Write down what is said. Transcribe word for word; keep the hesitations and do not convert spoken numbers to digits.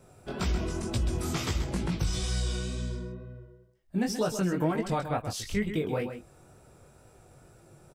In this lesson, we're going to talk about the security gateway